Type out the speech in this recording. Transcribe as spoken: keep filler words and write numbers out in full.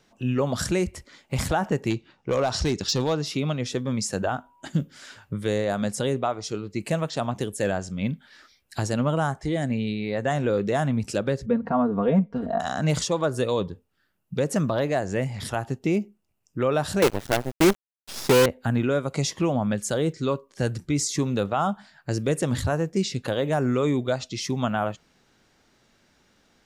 לא מחליט, החלטתי לא להחליט. תחשבו על זה שאם אני יושב במסעדה, והמלצרית באה ושואלת אותי, כן בבקשה, מה תרצה להזמין? אז אני אומר לה, תראי, אני עדיין לא יודע, אני מתלבט בין כמה דברים, אני אחשוב על זה עוד. בעצם ברגע הזה החלטתי לא להחליט, החלטתי שאני לא אבקש כלום, המלצרית לא תדפיס שום דבר, אז בעצם החלטתי שכרגע לא יוגשתי שום מנה לשולחן.